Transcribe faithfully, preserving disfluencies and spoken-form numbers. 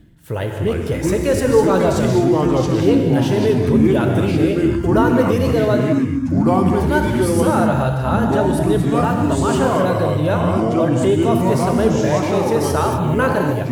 Flight में कैसे कैसे लोग आ जाते हैं। एक नशे में धुत यात्री ने उड़ान में देरी करवा दी। इतना गुस्सा आ रहा था जब उसने बड़ा तमाशा खड़ा कर दिया और टेक ऑफ के समय बैठने से साफ मना कर दिया।